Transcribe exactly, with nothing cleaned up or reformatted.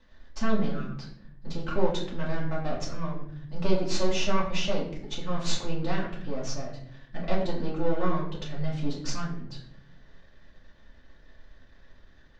Tell me, aunt," and he caught at Madame Babette's arm and gave it so sharp a shake that she half screamed out, Pierre said, and evidently grew alarmed at her nephew's excitement.